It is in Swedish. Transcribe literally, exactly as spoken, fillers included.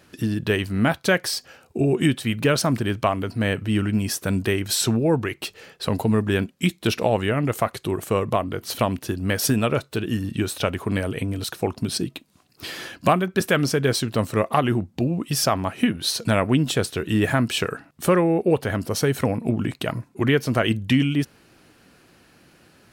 i Dave Mattacks och utvidgar samtidigt bandet med violinisten Dave Swarbrick som kommer att bli en ytterst avgörande faktor för bandets framtid med sina rötter i just traditionell engelsk folkmusik. Bandet bestämmer sig dessutom för att allihop bo i samma hus nära Winchester i Hampshire för att återhämta sig från olyckan. Och det är ett sånt här idylliskt